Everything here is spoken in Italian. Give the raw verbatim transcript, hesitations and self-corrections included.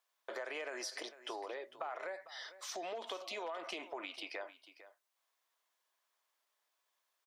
carriera di scrittore, Barre fu molto attivo anche in politica.